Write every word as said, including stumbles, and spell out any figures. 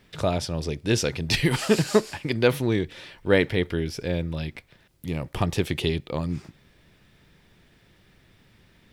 class, and I was like, this I can do. I can definitely write papers and like, you know, pontificate on